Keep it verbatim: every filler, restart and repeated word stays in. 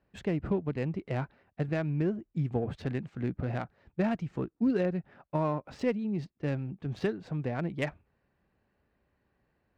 skal I på, hvordan det er at være med i vores talentforløb på det her. Hvad har de fået ud af det, og ser de egentlig dem, dem selv som værende? Ja.